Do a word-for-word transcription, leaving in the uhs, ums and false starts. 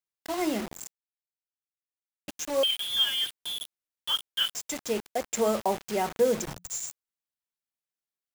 clients. To take a tour of their buildings.